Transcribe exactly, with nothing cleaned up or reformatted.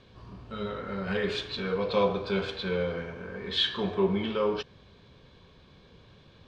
uh, heeft uh, wat dat betreft uh, is compromisloos.